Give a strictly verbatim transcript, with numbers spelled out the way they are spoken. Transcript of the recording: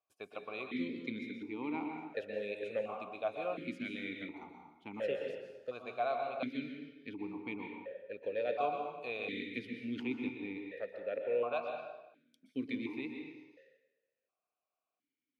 Este proyecto tiene servicio hora, es, muy, es una multiplicación y sale calcado. O sea, no sé. Entonces, de cara a la comunicación es bueno, pero el colega Tom eh, es muy hater de facturar por horas porque dice